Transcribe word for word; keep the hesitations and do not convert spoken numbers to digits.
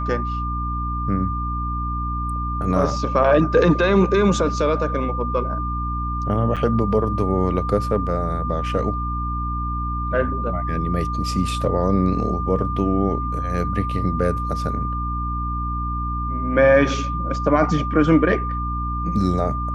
تاني. مم. انا بس فانت انت ايه ايه مسلسلاتك المفضله يعني؟ انا بحب برضه لاكاسا، ب- بعشقه. حلو ده. يعني ما يتنسيش طبعا. وبرضه بريكنج باد مثلا. ماشي، ما استمعتش بريزون بريك؟ لا.